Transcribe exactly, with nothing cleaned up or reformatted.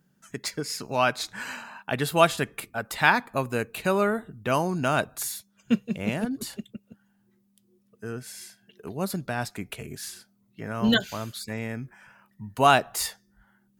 I just watched. I just watched a, Attack of the Killer Donuts, and it was it wasn't Basket Case. You know no. what I'm saying? But